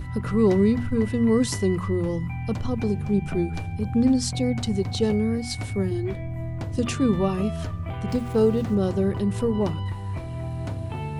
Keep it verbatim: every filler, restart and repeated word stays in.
A cruel reproof, and worse than cruel, a public reproof administered to the generous friend, the true wife, the devoted mother, and for what?